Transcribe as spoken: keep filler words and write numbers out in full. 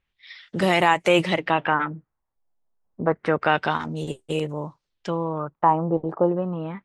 घर आते ही घर का काम, बच्चों का काम, ये ये वो। तो टाइम बिल्कुल भी नहीं है।